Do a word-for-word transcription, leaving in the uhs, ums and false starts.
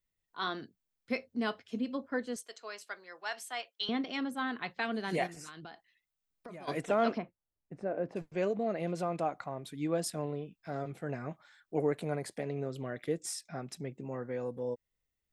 Um, now, can people purchase the toys from your website and Amazon? I found it on yes. Amazon, but yeah, both. it's on. Okay. It's a, it's available on Amazon dot com, so U S only um, for now. We're working on expanding those markets um, to make them more available